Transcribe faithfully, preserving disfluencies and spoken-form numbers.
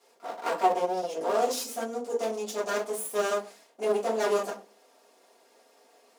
academiilor și să nu putem niciodată să ne uităm la viața